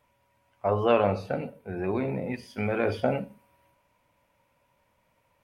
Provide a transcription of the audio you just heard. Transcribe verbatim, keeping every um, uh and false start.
Aẓar-nsen d win issemrasen.